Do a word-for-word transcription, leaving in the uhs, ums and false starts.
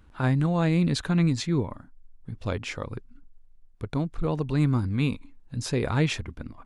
"I know I ain't as cunning as you are," replied Charlotte, "but don't put all the blame on me, and say I should have been lucky.